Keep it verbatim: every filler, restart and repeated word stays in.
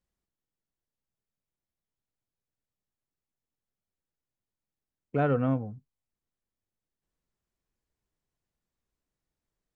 Claro, no, po.